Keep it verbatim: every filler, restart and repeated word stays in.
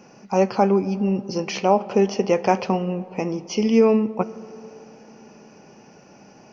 Alkaloiden sind Schlauchpilze der Gattungen Penicillium und